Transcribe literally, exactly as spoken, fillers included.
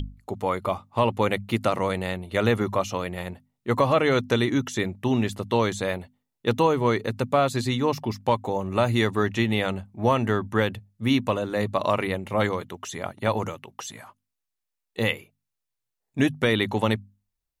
pikkupoika halpoine kitaroineen ja levykasoineen, joka harjoitteli yksin tunnista toiseen ja toivoi, että pääsisi joskus pakoon lähiö Virginian Wonder Bread viipaleleipäarjen rajoituksia ja odotuksia. Ei. Nyt peilikuvani